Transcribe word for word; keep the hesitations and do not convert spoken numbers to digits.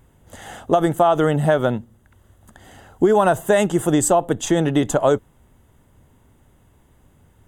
Loving Father in heaven, we want to thank you for this opportunity to open